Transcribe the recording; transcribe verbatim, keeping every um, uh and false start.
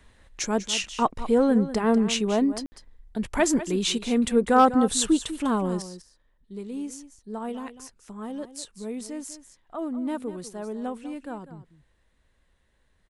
Trudge uphill and down she went, and presently she came to a garden of sweet flowers. Lilies, lilacs, violets, roses. Oh, never was there a lovelier garden.